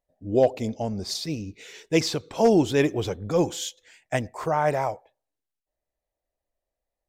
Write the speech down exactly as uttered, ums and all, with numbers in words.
walking on the sea, they supposed that it was a ghost and cried out.